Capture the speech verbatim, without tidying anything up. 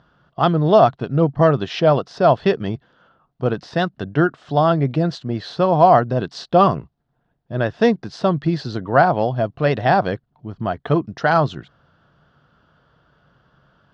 I'm in luck that no part of the shell itself hit me, but it sent the dirt flying against me so hard that it stung, and I think that some pieces of gravel have played havoc with my coat and trousers.